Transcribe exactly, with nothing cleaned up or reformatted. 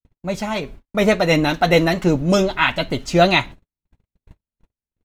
ไม่ใช่ไม่ใช่ประเด็นนั้นประเด็นนั้นคือมึงอาจจะติดเชื้อไง